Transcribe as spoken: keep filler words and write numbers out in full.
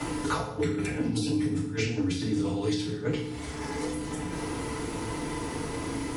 call to repentance and conversion and receive the Holy Spirit.